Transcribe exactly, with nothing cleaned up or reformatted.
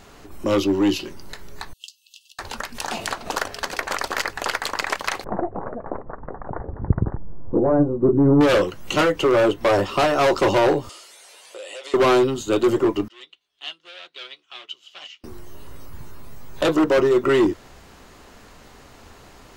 Mosel Riesling. The wines of the New World, characterized by high alcohol, heavy wines, they're difficult to drink, and they are going out of fashion. Everybody agrees.